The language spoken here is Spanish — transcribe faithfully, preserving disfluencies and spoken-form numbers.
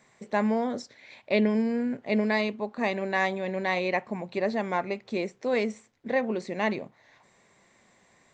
Estamos en un, en una época, en un año, en una era, como quieras llamarle, que esto es revolucionario.